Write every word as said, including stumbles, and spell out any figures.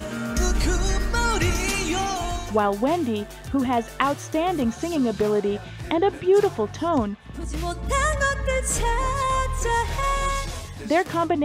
While Wendy, who has outstanding singing ability and a beautiful tone, their combination